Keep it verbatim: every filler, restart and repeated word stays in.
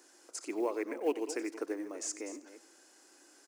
אז כי הוא הרי מאוד רוצה להתקדם עם ההסכם.